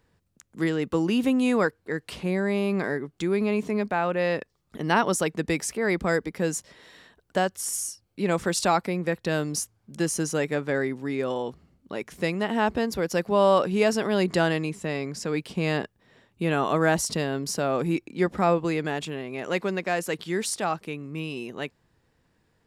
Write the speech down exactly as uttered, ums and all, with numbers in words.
really believing you or, or caring or doing anything about it. And that was like the big scary part, because that's, you know, for stalking victims, this is like a very real like thing that happens where it's like, well, he hasn't really done anything, so we can't, you know, arrest him. So he, you're probably imagining it. Like when the guy's like, you're stalking me. Like,